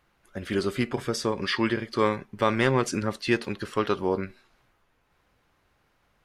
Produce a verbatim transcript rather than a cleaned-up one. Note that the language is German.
Ein Philosophieprofessor und Schuldirektor war mehrmals inhaftiert und gefoltert worden.